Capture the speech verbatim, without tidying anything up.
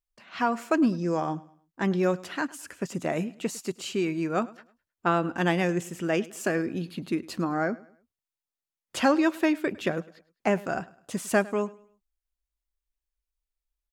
how funny you are. And your task for today, just to cheer you up, um, and I know this is late, so you could do it tomorrow. Tell your favourite joke ever to several